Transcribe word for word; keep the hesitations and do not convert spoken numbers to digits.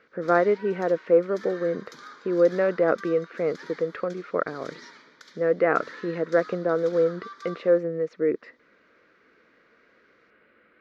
Provided he had a favorable wind, he would no doubt be in France within twenty-four hours. No doubt he had reckoned on the wind and chosen this route.